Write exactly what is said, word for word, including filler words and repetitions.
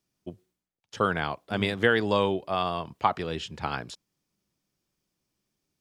turnout. I mean, very low um, population times.